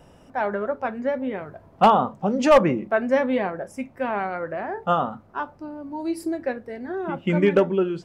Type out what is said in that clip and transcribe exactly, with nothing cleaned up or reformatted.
ఆవిడెవరో పంజాబీ ఆవిడ పంజాబీ పంజాబీ ఆవిడ సిక్ ఆవిడ आप मूवीज में करते हैं ना हिंदी डब లో